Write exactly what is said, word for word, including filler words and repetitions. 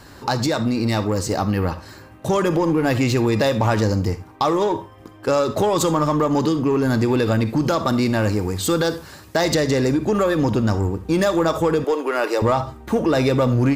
আজি আপনি ইনে আগৰাছে আপনি ৰা খৰতে বন কৰি ৰাখিছে ওইতাই বাহিৰ যাতে আৰু খৰচ মানুহ আমরা মদত গ্রোলে না দিবলে কারণে কুদা পানি না রাখে বই সো দ্যাট তাই চাই যাইলে বি কোন রবে মদত না করব ইনা গোড়া খরতে বন করে রাখে আমরা ফুক লাগে আমরা মুড়ি